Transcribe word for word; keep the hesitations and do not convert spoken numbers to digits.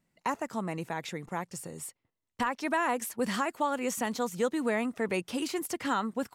ethical manufacturing practices. Pack your bags with high-quality essentials you'll be wearing for vacations to come with